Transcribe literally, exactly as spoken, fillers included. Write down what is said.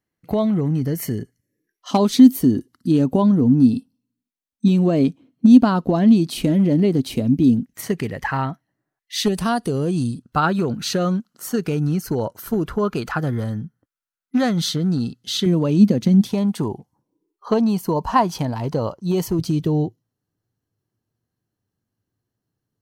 光荣你的子，好使子也光荣你，因为你把管理全人类的权柄赐给了他，使他得以把永生赐给你所付托给他的人，认识你是唯一的真天主和你所派遣来的耶稣基督。